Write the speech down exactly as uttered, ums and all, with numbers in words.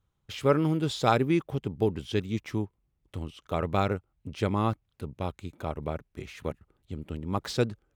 ایشورن ہُنٛد ساروِی کھۄتہٕ بوٚڑ ذٔریعہٕ چھُ تُہنٛز کارٕبٲرِ جماعت تہٕ باقی کارٕبٲرِ پیشور، یِم تُہنٛدۍ مقصد۔